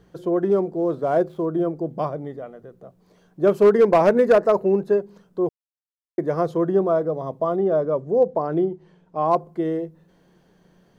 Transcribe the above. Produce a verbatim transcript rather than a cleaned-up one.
Sodium को, ज़ायद sodium को बाहर नहीं जाने देता। जब सोडियम बाहर नहीं जाता खून से, तो जहाँ सोडियम आएगा वहाँ पानी आएगा, वो पानी आपके